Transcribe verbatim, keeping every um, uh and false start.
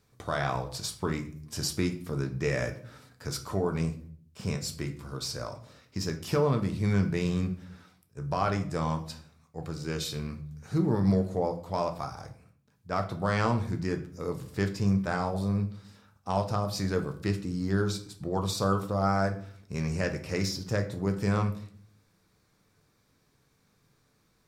proud to speak, to speak for the dead because Courtney can't speak for herself. He said, killing of a human being, the body dumped or possession, who were more qual- qualified? Doctor Brown, who did over fifteen thousand autopsies over fifty years, is board certified, and he had the case detective with him.